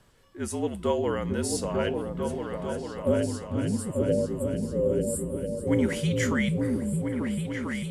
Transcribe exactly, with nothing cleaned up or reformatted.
is a little duller on this side. When you heat treat, when you heat treat,